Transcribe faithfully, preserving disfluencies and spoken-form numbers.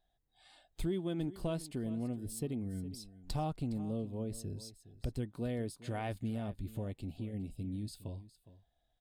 Three women cluster in one of the sitting rooms, talking in low voices, but their glares drive me out before I can hear anything useful.